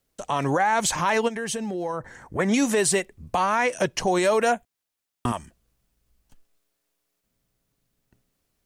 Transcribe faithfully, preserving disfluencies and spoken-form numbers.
on RAVs, Highlanders, and more when you visit buy a toyota dot com.